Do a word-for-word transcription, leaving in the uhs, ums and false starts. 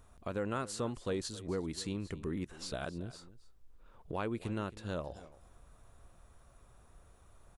Are there not some places where we seem to breathe sadness? Why we cannot tell.